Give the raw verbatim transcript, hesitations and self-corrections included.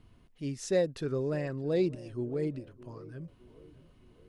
He said to the landlady who waited upon him,